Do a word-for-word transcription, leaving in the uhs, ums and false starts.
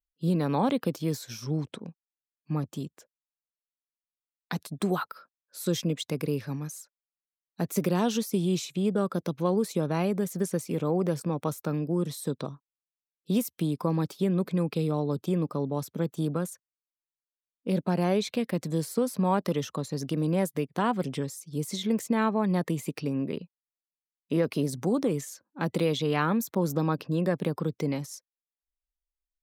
Ji nenori, kad jis žūtų, matyt. Atiduok, sušnipštė Greihamas. Atsigręžusi ji išvydo, kad apvalus jo veidas visas įraudęs nuo pastangų ir siuto. Jis pyko, mat ji nukniaukė jo lotynų kalbos pratybas ir pareiškė, kad visus moteriškosios giminės daiktavardžius jis išlinksniavo netaisyklingai. Jokiais būdais, atrėžė jam, spausdama knygą prie krūtinės.